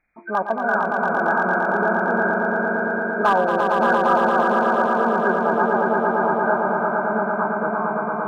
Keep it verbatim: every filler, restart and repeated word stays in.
เราก็มาเราเรา